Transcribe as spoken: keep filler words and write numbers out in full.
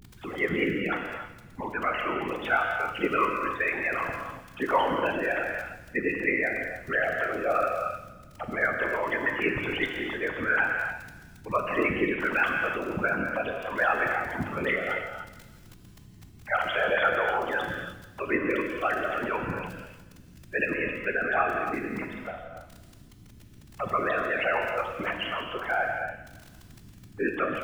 Så ger vilja, motivation och kraft att kliva upp ur sängen och tycka om den där. Det är det möten att göra. Att möta dagen med tillförsikt för det som är. Och vara trygg i det förväntade och oväntade som vi aldrig kan kontrollera. Kanske är det här dagen då vi blir uppvagna från jobbet. Eller miste den vi aldrig vill mista. Att man vänjer sig oftast smärtsamt och här. Utan